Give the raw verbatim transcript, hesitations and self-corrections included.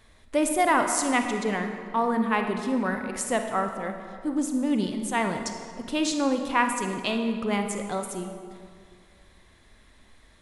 They set out soon after dinner, all in high good humor, except Arthur, who was moody and silent, occasionally casting an angry glance at Elsie.